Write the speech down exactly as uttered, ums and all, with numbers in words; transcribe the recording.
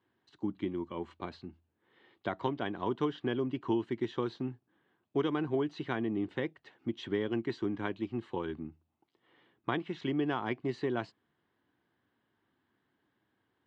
Ist gut genug aufpassen. Da kommt ein Auto schnell um die Kurve geschossen oder man holt sich einen Infekt mit schweren gesundheitlichen Folgen. Manche schlimmen Ereignisse lassen